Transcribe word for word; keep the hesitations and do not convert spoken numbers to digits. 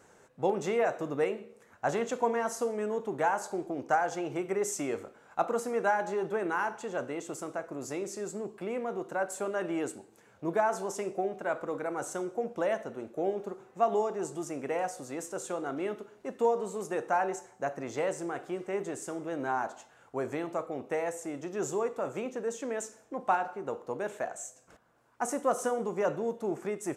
Bom dia, tudo bem? A gente começa o Minuto Gás com contagem regressiva. A proximidade do Enarte já deixa os santacruzenses no clima do tradicionalismo. No Gás você encontra a programação completa do encontro, valores dos ingressos e estacionamento e todos os detalhes da trigésima quinta edição do Enarte. O evento acontece de dezoito a vinte deste mês no Parque da Oktoberfest. A situação do viaduto Fritz